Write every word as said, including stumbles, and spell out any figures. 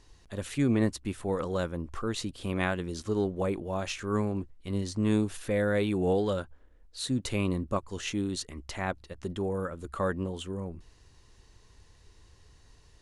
At a few minutes before eleven, Percy came out of his little whitewashed room in his new ferraiuola, soutane and buckle shoes, and tapped at the door of the cardinal's room.